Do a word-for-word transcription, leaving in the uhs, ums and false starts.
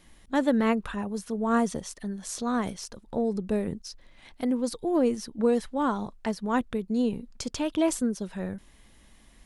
Mother Magpie was the wisest and the slyest of all the birds, and it was always worthwhile, as Whitebird knew, to take lessons of her.